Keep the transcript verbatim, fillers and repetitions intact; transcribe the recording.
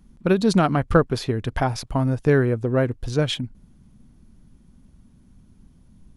but it is not my purpose here to pass upon the theory of the right of possession.